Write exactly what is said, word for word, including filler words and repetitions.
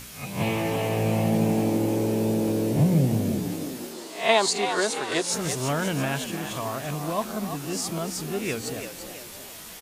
Hey, I'm Steve Prince for Gibson's Learn and Master Guitar, and welcome to this month's video tip.